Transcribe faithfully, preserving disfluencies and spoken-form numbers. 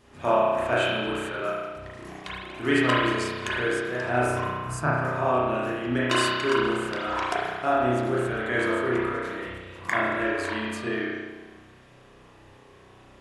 part professional wood filler. The reason I use this is because it has a separate hardener that you mix with the wood filler. That means the wood filler goes off really quickly and enables you to